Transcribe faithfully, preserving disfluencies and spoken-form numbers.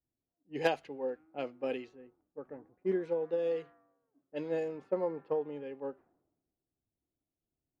you have to work. I have buddies, they work on computers all day, and then some of them told me they work